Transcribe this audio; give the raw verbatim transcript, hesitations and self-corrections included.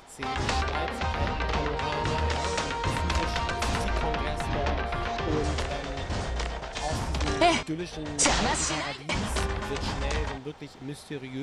C'est bereits ein Panorama, ja, Physisch-Kongress dort und ähm, aus diesem idyllischen Paradies wird schnell dann wirklich mysteriös.